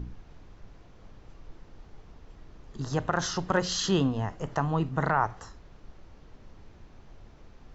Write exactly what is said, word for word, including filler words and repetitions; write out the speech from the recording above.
Я прошу прощения, это мой брат.